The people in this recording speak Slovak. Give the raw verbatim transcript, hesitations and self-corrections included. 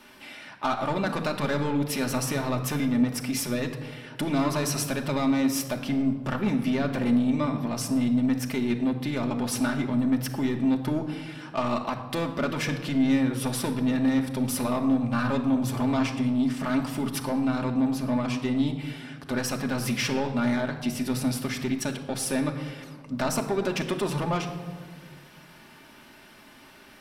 A rovnako táto revolúcia zasiahla celý nemecký svet. Tu naozaj sa stretávame s takým prvým vyjadrením vlastne nemeckej jednoty alebo snahy o nemeckú jednotu. A to predovšetkým je zosobnené v tom slávnom národnom zhromaždení, frankfurtskom národnom zhromaždení, ktoré sa teda zišlo na jar tisícosemstoštyridsaťosem. Dá sa povedať, že toto zhromaždenie